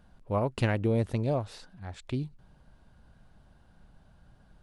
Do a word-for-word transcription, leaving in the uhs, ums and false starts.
Well, can I do anything else? Asked he.